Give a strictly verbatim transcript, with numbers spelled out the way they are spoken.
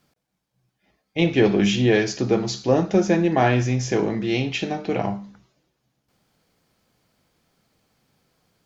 Em biologia, estudamos plantas e animais em seu ambiente natural.